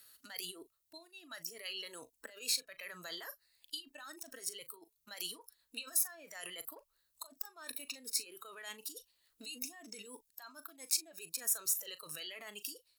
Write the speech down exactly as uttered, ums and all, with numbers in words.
మరియు పూణే మధ్య రైళ్లను ప్రవేశపెట్టడం వల్ల ఈ ప్రాంత ప్రజలకు మరియు వ్యవసాయదారులకు కొత్త మార్కెట్లను చేరుకోవడానికి, విద్యార్థులు తమకు నచ్చిన విద్యా సంస్థలకు వెళ్లడానికి